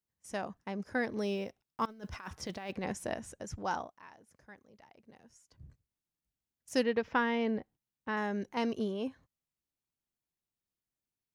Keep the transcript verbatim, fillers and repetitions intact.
So I'm currently on the path to diagnosis as well as currently diagnosed. So to define um, M E,